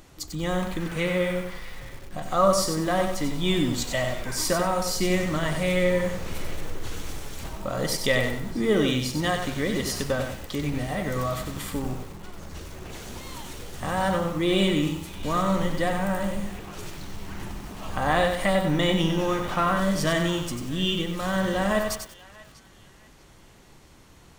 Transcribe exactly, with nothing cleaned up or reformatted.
It's beyond compare. I also like to use applesauce in my hair. Wow, this guy really is not the greatest about getting the aggro off of the fool. I don't really wanna die. I have many more pies I need to eat in my life.